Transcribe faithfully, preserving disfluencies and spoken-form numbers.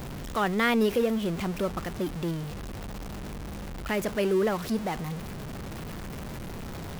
ก่อนหน้านี้ก็ยังเห็นทำตัวปกติดีใครจะไปรู้แล้วคิดแบบนั้น